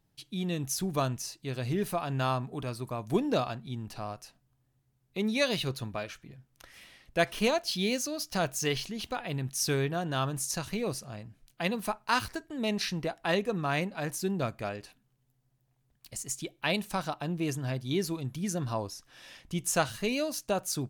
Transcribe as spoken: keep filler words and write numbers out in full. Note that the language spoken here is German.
ihnen zuwand, ihre Hilfe annahm oder sogar Wunder an ihnen tat. In Jericho zum Beispiel. Da kehrt Jesus tatsächlich bei einem Zöllner namens Zachäus ein, einem verachteten Menschen, der allgemein als Sünder galt. Es ist die einfache Anwesenheit Jesu in diesem Haus, die Zachäus dazu